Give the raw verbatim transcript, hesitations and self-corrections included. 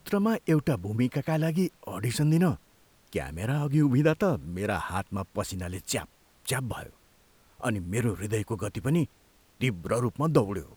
चलचित्रमा एउटा भूमिकाका लागि अडिसन दिन क्यामेरा अघि उभिँदा त मेरा हातमा पसिनाले च्यापच्याप भयो अनि मेरो हृदयको गति पनि तीव्र रूपमा दौड्यो।